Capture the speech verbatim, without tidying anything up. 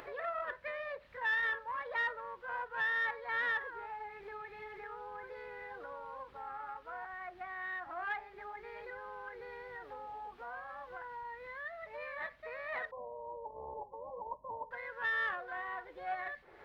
Люточка моя луговая, люли-люли луговая, ой, люли-люли луговая, эх ты бывала где?